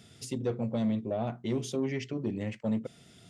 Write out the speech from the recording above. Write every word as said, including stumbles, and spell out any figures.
esse tipo de acompanhamento lá, eu sou o gestor dele, respondem para